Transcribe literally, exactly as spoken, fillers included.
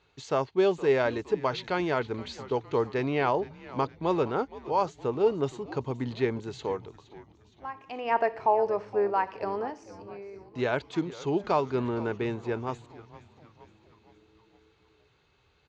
New South Wales Eyaleti Başkan Yardımcısı Doktor Danielle McMullen'a bu hastalığı nasıl kapabileceğimizi sorduk. Diğer tüm soğuk algınlığına benzeyen hastalık